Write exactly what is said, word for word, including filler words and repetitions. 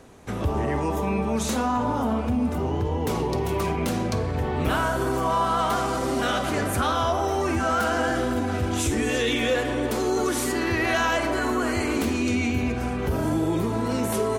你我风不相同，难忘那片草原，雪原故事爱的唯一。无论走